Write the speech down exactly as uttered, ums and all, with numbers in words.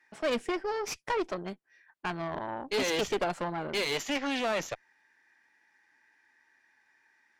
そういう エスエフ をしっかりとね、あのー、意識してたらそうなる。いや、エスエフ じゃないですよ。